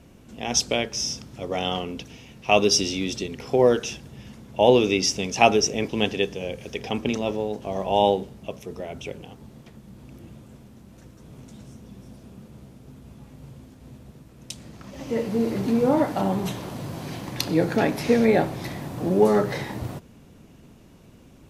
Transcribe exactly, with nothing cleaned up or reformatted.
aspects, around how this is used in court. All of these things, how this is implemented at the at the company level, are all up for grabs right now. Do, do your um, your criteria work